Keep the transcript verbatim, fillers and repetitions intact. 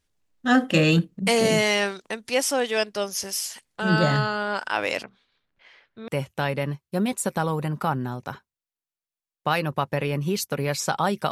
Ok, ok, Eh, empiezo yo entonces. ya. Ah, a ver. Tehtaiden ja metsätalouden kannalta. Painopaperien historiassa aika